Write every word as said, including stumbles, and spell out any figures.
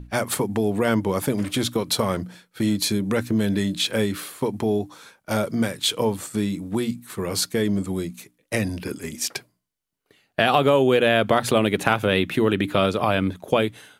at Football Ramble. I think we've just got time for you to recommend each a football uh, match of the week for us, game of the week end at least. Uh, I'll go with uh, Barcelona Getafe purely because I am quite